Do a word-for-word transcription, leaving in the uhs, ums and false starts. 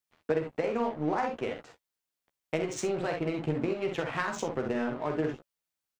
But if they don't like it, and it seems like an inconvenience or hassle for them, or there's